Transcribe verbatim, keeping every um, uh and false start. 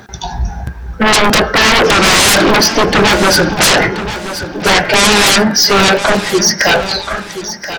No puede llevar los títulos de su padre, ya que habían sido confiscados.